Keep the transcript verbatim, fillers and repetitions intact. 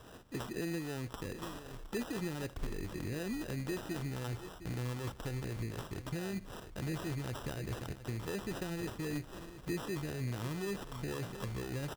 is in the wrong state. This is not a P A D M, and this is not normal primitive term, and this is not side effects. This is obviously, this is an anomalous case of the